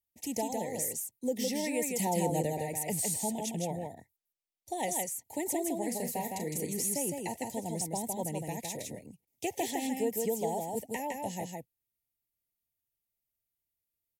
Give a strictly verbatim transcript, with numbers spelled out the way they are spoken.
fifty dollars, luxurious Italian leather bags, and so much more. Plus, Quince only works with factories that use safe, ethical, and responsible manufacturing. Get the high-end goods you'll love without the high